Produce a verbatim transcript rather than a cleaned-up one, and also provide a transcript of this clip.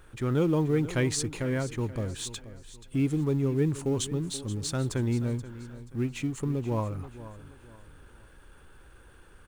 You are no longer in case to carry out your boast, even when your reinforcements on the Santo Nino reach you from the Guara.